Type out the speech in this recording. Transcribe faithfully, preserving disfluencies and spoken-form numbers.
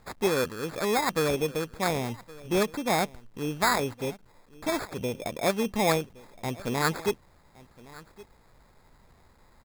conspirators elaborated their plan, built it up, revised it, tested it at every point, and pronounced it